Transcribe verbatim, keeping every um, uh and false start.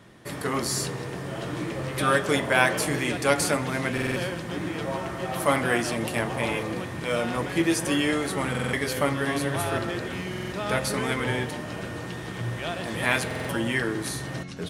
It goes directly back to the Ducks Unlimited fundraising campaign. The Milpitas D U is one of the biggest fundraisers for Ducks Unlimited and has been for years.